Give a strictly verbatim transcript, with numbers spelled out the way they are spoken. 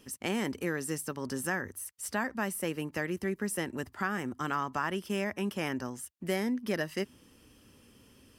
and irresistible desserts. Start by saving thirty-three percent with Prime on all body care and candles. Then get a fifty